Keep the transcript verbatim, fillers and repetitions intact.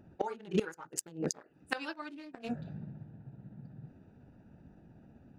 or even a video response explaining your story. So we look forward to hearing from you.